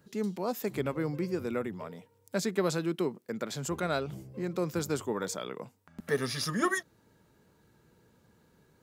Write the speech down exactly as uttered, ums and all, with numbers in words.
tiempo hace que no veo un vídeo de Lori Money. Así que vas a YouTube, entras en su canal y entonces descubres algo. Pero si subió vídeo...